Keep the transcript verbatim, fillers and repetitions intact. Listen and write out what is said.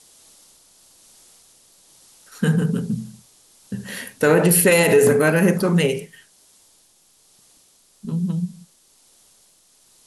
Estava de férias, agora retomei. Uhum.